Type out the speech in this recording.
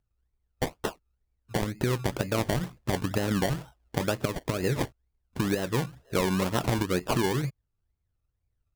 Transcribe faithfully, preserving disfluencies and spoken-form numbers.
Man tye kadoka pa Buganda pa Backup College kiyabo wa i mwaka alip acel